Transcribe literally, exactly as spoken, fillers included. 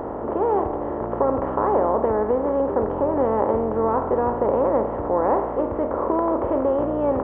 gift from Kyle. They were visiting from Canada and dropped it off at Anna's for us. It's a cool Canadian